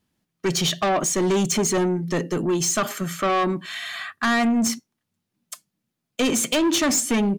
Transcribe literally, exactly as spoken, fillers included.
British arts elitism that, that we suffer from. And it's interesting